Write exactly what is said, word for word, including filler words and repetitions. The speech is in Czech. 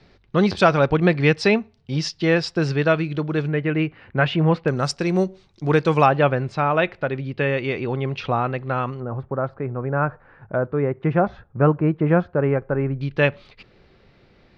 No nic, přátelé, pojďme k věci. Jistě jste zvědaví, kdo bude v neděli naším hostem na streamu. Bude to Vláďa Vencálek, tady vidíte, je i o něm článek na, na Hospodářských novinách. To je těžař, velký těžař, který, jak tady vidíte,